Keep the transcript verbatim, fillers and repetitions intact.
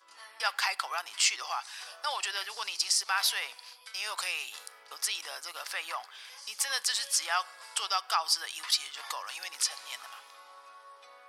要开口让你去的话，那我觉得如果你已经十八岁，你又可以有自己的这个费用，你真的就是只要做到告知的义务其实就够了，因为你成年了嘛。